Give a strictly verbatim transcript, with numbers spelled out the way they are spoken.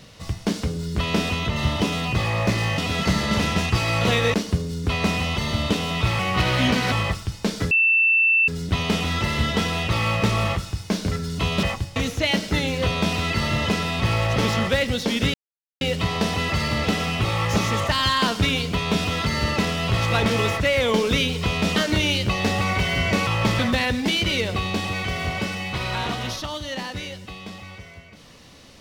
Cette nuit, je me suis levé, je me suis dit, si c'est ça la vie, je ferais mieux de rester au lit la nuit, de même midi. Alors j'ai changé la vie.